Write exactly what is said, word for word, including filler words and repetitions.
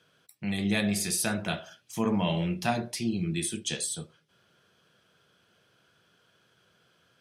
Negli anni sessanta formò un tag team di successo